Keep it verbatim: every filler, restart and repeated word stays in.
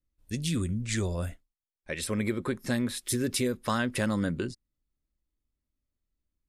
that you enjoy. I just want to give a quick thanks to the Tier five channel members.